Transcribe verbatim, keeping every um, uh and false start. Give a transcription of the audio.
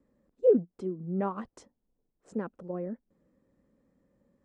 "You do not," snapped the lawyer.